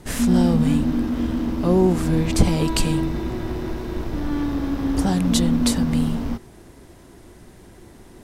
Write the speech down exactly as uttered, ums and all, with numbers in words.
flowing, overtaking, plunge into me.